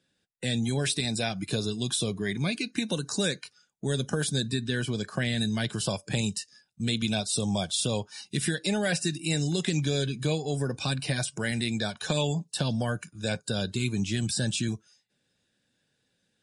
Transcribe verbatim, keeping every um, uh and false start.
and yours stands out because it looks so great. It might get people to click where the person that did theirs with a crayon in Microsoft Paint, maybe not so much. So if you're interested in looking good, go over to podcast branding dot co. Tell Mark that uh, Dave and Jim sent you.